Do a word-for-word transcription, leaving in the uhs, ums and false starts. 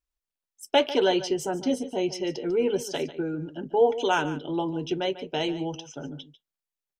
Speculators anticipated a real estate boom and bought land along the Jamaica Bay waterfront.